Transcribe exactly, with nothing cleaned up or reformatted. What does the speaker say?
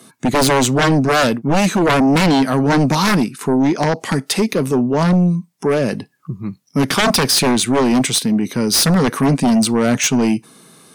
Because there is one bread, we who are many are one body, for we all partake of the one bread. Mm-hmm. The context here is really interesting because some of the Corinthians were actually